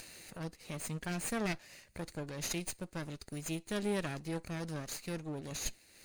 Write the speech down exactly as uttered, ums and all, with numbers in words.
od Hesinkasela, kad koga je Šic po povratku iz Italije radio kao dvorski orguljaš.